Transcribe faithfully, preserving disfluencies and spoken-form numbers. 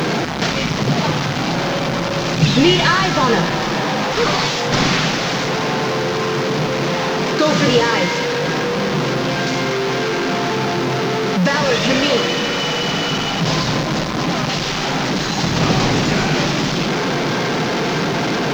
Need eyes on him. Go for the eyes. Valor to me.